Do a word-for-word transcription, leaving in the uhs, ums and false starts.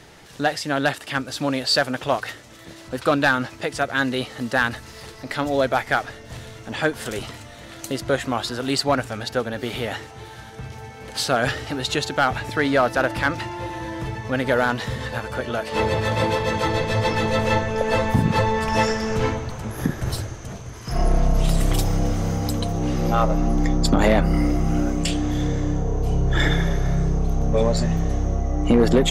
Lexi and I left the camp this morning at seven o'clock. We've gone down, picked up Andy and Dan, and come all the way back up. And hopefully, these Bushmasters, at least one of them, are still going to be here. So, it was just about three yards out of camp. We're going to go around and have a quick look. It's not here. Where was he? He was literally